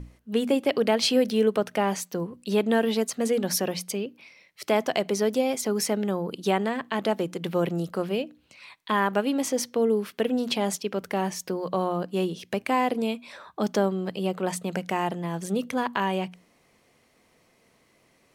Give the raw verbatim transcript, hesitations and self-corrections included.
Vítejte u dalšího dílu podcastu Jednorožec mezi nosorožci. V této epizodě jsou se mnou Jana a David Dvorníkovi a bavíme se spolu v první části podcastu o jejich pekárně, o tom, jak vlastně pekárna vznikla a jak